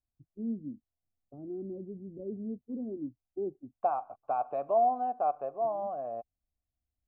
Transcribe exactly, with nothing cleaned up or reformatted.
quinze, tá na média de dez mil por ano. Pouco. Tá, tá até bom, né? Tá até bom, é.